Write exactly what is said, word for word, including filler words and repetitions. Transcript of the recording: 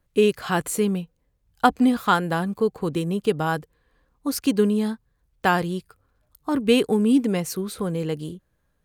एक हादसे में अपने खानदान को खो देने के बाद उसकी दुनिया तारीक और बेउम्मीद महसूस होने लगी।